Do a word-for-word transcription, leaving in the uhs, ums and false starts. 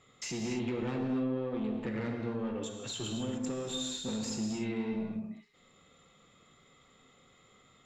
Sigue llorando y enterrando a, los, a sus muertos, sigue